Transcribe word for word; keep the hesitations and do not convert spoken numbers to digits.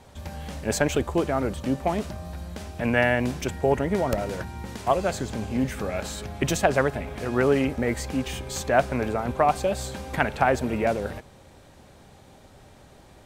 and essentially cool it down to its dew point, and then just pull drinking water out of there. Autodesk has been huge for us. It just has everything. It really makes each step in the design process, kind of ties them together.